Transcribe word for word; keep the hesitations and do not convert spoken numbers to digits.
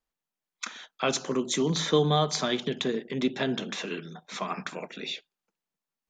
Als Produktionsfirma zeichnete Independent Film verantwortlich.